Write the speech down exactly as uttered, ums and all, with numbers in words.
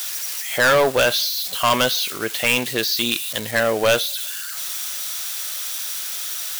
Harrow West Thomas retained his seat, and Harrow West